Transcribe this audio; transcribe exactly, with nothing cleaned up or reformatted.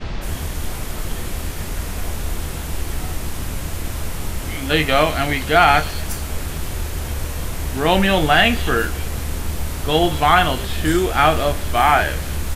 There you go, and we got Romeo Langford, gold vinyl, two out of five.